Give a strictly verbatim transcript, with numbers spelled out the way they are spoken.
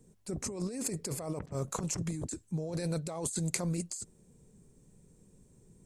The prolific developer contributed more than a dozen commits.